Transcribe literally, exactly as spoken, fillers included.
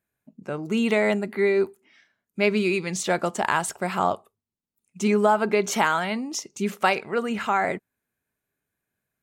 the leader in the group. Maybe you even struggle to ask for help. Do you love a good challenge? Do you fight really hard?